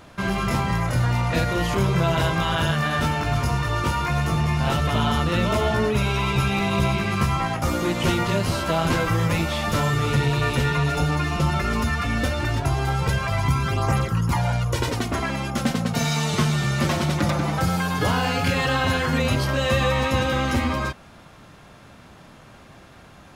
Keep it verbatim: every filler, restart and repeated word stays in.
echoes through my mind. I found memory, we dream just out of reach for me. Why can't I reach them?